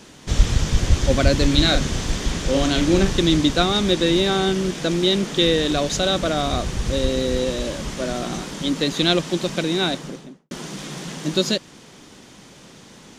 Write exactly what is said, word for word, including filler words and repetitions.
O para terminar, con algunas que me invitaban me pedían también que la usara para, eh, para intencionar los puntos cardinales, por ejemplo. Entonces,